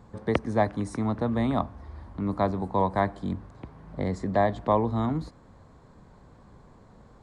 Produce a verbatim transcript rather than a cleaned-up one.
Vou pesquisar aqui em cima também, ó. No meu caso eu vou colocar aqui é, cidade de Paulo Ramos.